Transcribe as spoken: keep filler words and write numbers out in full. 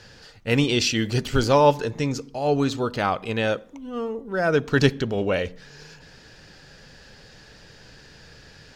Any issue gets resolved and things always work out in a you know, rather predictable way.